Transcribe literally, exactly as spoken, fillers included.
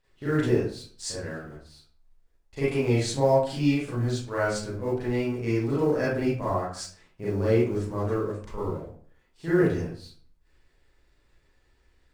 "Here it is," said Aramis, taking a small key from his breast and opening a little ebony box inlaid with mother of pearl. "Here it is."